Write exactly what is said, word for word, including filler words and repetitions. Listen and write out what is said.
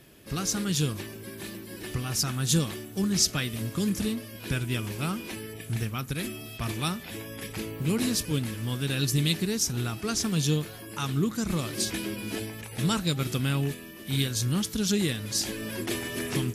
Plaça Major. Plaça Major, un espai d'encontre per dialogar, debatre, parlar. Glòria Espuny modera els dimecres la Plaça Major amb Lucas Roig, Marga Bertomeu i els nostres oients. Com